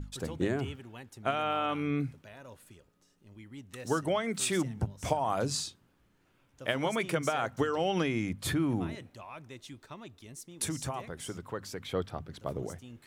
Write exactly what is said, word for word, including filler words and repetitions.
We're told yeah. that David went to meet um, the battlefield, and we read this. We're going to pause, and when we come back, we're only two. Am I a dog that you come against me with two sticks? Topics for the Quick Six Show topics, by the way.